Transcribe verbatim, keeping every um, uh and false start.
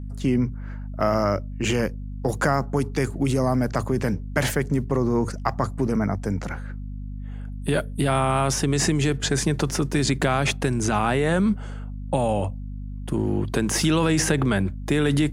tím, že OK, pojďte, uděláme takový ten perfektní produkt a pak půjdeme na ten trh. Já, já si myslím, že přesně to, co ty říkáš, ten zájem o tu, ten cílový segment, ty lidi,